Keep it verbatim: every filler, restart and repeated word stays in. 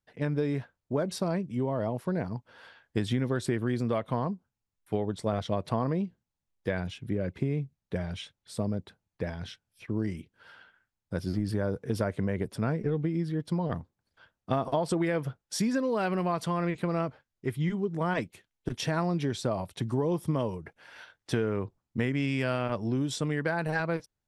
And the website U R L for now is universityofreason.com forward slash autonomy dash VIP dash summit dash three. That's as easy as I can make it tonight. It'll be easier tomorrow. Uh, also, we have season eleven of Autonomy coming up. If you would like to challenge yourself to growth mode, to maybe uh, lose some of your bad habits,